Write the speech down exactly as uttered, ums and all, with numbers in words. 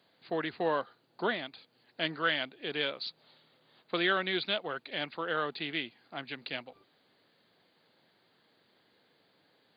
forty-four Grant, and grand it is. For the Aero News Network and for Aero T V, I'm Jim Campbell.